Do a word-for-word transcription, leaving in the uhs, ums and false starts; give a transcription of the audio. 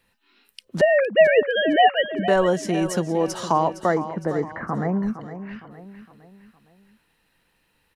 ability towards heartbreak that is coming.